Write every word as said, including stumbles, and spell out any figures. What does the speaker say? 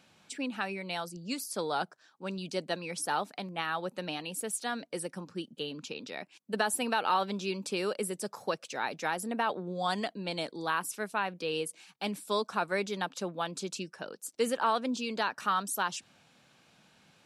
between how your nails used to look when you did them yourself and now with the Mani system is a complete game changer. The best thing about Olive and June too is it's a quick dry. Dries in about one minute, lasts for five days, and full coverage in up to one to two coats. Visit olive and june dot com slash